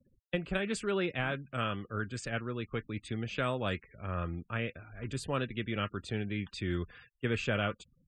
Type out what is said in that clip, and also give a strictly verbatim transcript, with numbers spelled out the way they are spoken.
And can I just really add, um, or just add really quickly to Michelle, like, um, I, I just wanted to give you an opportunity to give a shout out